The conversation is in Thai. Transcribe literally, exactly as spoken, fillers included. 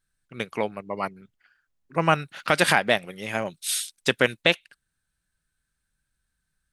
หนึ่งกลมมันประมาณประมาณเขาจะขายแบ่งแบบนี้ครับผมจะเป็นเป๊ก